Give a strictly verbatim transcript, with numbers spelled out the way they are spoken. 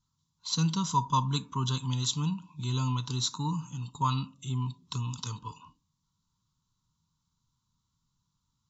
Center for Public Project Management, Geylang Methodist School and Kwan Im Tng Temple.